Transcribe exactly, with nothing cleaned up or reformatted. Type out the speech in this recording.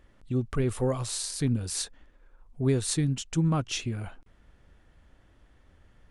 you'll pray for us sinners. We have sinned too much here.